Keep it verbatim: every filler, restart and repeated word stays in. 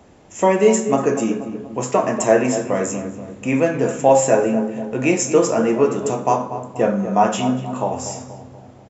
Friday's market dip was not entirely surprising given the forced selling against those unable to top up their margin calls.